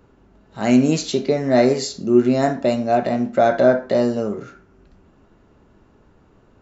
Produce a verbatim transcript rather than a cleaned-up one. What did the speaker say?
Hainanese Chicken Rice Durian Pengat and Prata Telur